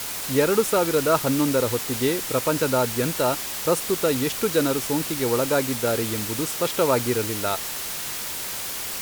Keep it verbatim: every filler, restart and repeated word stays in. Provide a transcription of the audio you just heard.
ಎರಡು ಸಾವಿರದ ಹನ್ನೊಂದರ ಹೊತ್ತಿಗೆ, ಪ್ರಪಂಚದಾದ್ಯಂತ ಪ್ರಸ್ತುತ ಎಷ್ಟು ಜನರು ಸೋಂಕಿಗೆ ಒಳಗಾಗಿದ್ದಾರೆ ಎಂಬುದು ಸ್ಪಷ್ಟವಾಗಿರಲಿಲ್ಲ.